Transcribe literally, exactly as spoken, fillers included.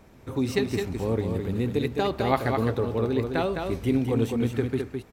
Judicial, que es un poder independiente del Estado, trabaja con otro poder del Estado que tiene un conocimiento específico